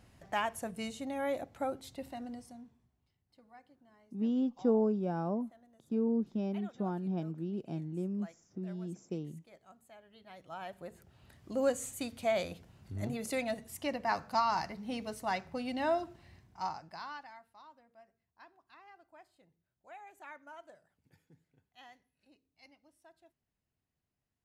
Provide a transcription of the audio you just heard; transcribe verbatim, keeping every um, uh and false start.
That's a visionary approach to feminism. To recognize Wee Cho Yao, Q Hien Chuan Henry, and Lim Sui Say. Skit on Saturday Night Live with Louis C K, mm-hmm. and he was doing a skit about God, and he was like, well, you know, uh, God, our Father, but I'm, I have a question. Where is our mother? and he, and it was such a